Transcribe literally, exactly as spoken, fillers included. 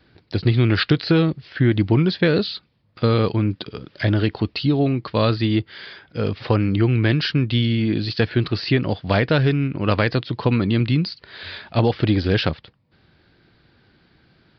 das nicht nur eine Stütze für die Bundeswehr ist äh, und eine Rekrutierung quasi äh, von jungen Menschen, die sich dafür interessieren, auch weiterhin oder weiterzukommen in ihrem Dienst, aber auch für die Gesellschaft.